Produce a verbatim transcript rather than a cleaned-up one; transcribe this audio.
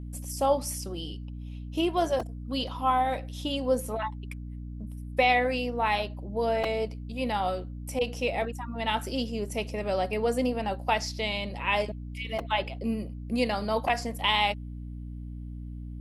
so sweet. He was a sweetheart. He was like very like would, you know, take care every time we went out to eat, he would take care of it. Like it wasn't even a question. I didn't like, n- you know, no questions asked.